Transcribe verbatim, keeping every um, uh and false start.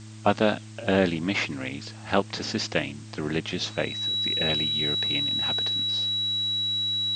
Other early missionaries helped to sustain the religious faith of the early European inhabitants.